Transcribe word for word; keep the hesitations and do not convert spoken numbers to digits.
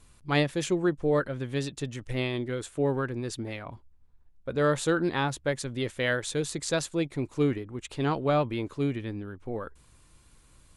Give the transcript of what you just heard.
My official report of the visit to Japan goes forward in this mail, but there are certain aspects of the affair so successfully concluded which cannot well be included in the report.